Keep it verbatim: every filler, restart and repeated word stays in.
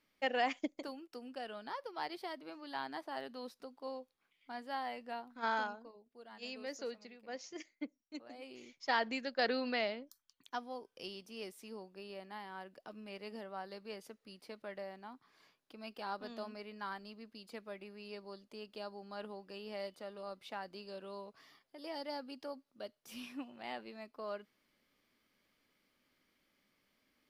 कर रहा है। तुम तुम करो ना, तुम्हारी शादी में बुलाना सारे दोस्तों को, मजा आएगा हाँ, तुमको पुराने यही मैं दोस्तों से सोच रही हूँ मिलके। बस। वही। शादी तो करूँ मैं। अब वो एज ही ऐसी हो गई है ना यार, अब मेरे घर वाले भी ऐसे पीछे पड़े हैं ना कि मैं क्या बताऊँ। हम्म। मेरी नानी भी पीछे पड़ी हुई है, बोलती है कि अब उम्र हो गई है, चलो अब शादी करो। अरे अरे अभी तो बच्ची हूँ मैं, अभी मेरे को और